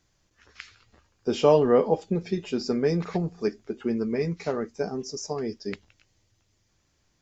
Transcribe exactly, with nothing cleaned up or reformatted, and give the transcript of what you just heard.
The genre often features a main conflict between the main character and society.